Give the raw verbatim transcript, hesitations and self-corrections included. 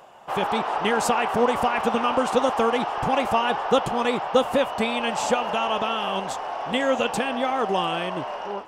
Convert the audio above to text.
fifty, near side, forty-five to the numbers, to the thirty, twenty-five, the twenty, the fifteen, and shoved out of bounds near the ten-yard line.